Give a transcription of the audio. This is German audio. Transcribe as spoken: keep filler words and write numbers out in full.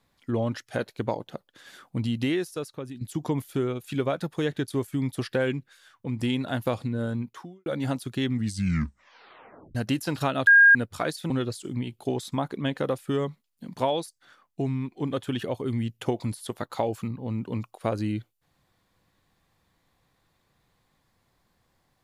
Launchpad gebaut hat. Und die Idee ist, das quasi in Zukunft für viele weitere Projekte zur Verfügung zu stellen, um denen einfach ein Tool an die Hand zu geben, wie sie in einer dezentralen Art eine Preisfindung, ohne dass du irgendwie groß Market Maker dafür brauchst, um und natürlich auch irgendwie Tokens zu verkaufen und, und quasi